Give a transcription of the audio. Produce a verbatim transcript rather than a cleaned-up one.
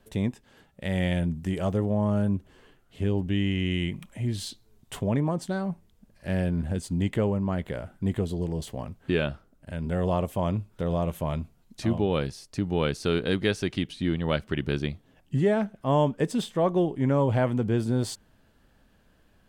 fifteenth. And the other one, he'll be, he's twenty months now and has Nico and Micah. Nico's the littlest one. Yeah. And they're a lot of fun. They're a lot of fun. Two um, boys, two boys. So I guess it keeps you and your wife pretty busy. Yeah. Um, it's a struggle, you know, having the business.